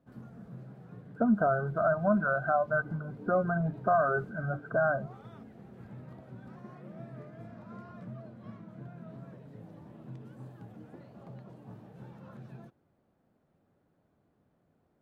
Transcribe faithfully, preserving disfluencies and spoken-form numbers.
Sometimes I wonder how there can be so many stars in the sky.